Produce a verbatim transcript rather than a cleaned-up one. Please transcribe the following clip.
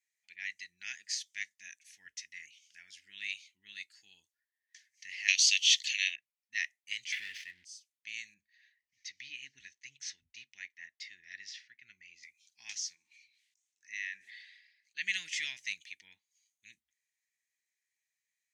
But I did not expect that for today. That was really, really cool to have such kind of that interest in being, to be able to think so deep like that too. That is freaking amazing. Awesome. And let me know what you all think, people.